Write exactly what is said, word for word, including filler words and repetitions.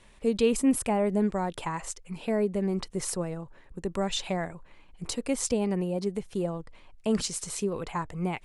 There Jason scattered them broadcast and harried them into the soil with a brush harrow, and took his stand on the edge of the field, anxious to see what would happen next.